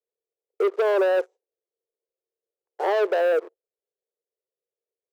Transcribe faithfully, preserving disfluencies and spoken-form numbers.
It's on us. Our bad.